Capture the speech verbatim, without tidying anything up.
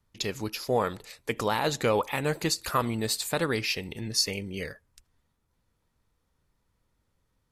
which formed the Glasgow Anarchist Communist Federation in the same year.